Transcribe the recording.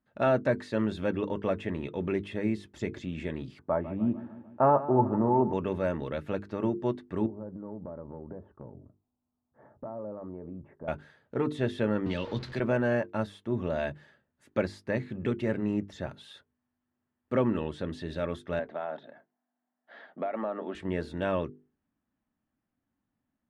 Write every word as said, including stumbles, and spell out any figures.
A tak jsem zvedl otlačený obličej z překřížených paží a uhnul bodovému reflektoru pod průhlednou barovou deskou. Pálela mě víčka, ruce jsem měl odkrvené a stuhlé, v prstech dotěrný třas. Promnul jsem si zarostlé tváře. Barman už mě znal.